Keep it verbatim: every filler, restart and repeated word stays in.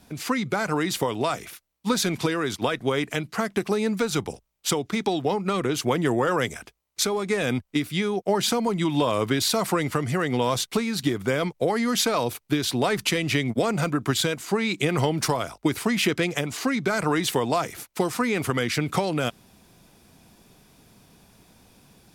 and free batteries for life. Listen Clear is lightweight and practically invisible, so people won't notice when you're wearing it. So again, if you or someone you love is suffering from hearing loss, please give them or yourself this life-changing one hundred percent free in-home trial with free shipping and free batteries for life. For free information, call now.